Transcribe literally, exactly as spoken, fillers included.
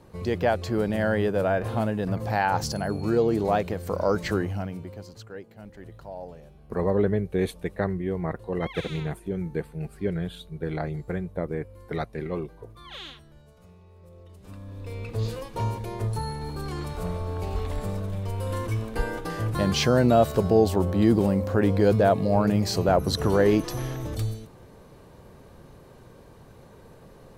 Dick out to an area that I'd hunted in the past, and I really like it for archery hunting because it's great country to call in. Probablemente este cambio marcó la terminación de funciones de la imprenta de Tlatelolco. And sure enough, the bulls were bugling pretty good that morning, so that was great.